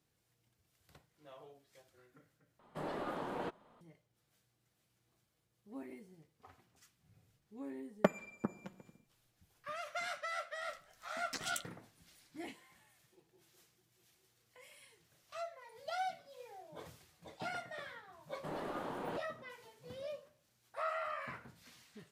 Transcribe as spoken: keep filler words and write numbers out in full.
No, Stephanie. What is it? What is it? Emma, love you! Emma! You're my baby! Ah!